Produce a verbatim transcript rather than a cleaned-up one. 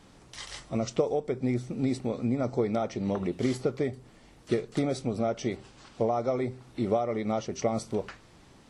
a na što opet nismo ni na koji način mogli pristati, jer time smo znači lagali i varali naše članstvo